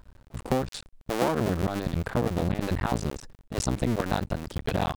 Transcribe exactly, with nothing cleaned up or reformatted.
Of course, the water would run in and cover the land and houses, and something were not done to keep it out.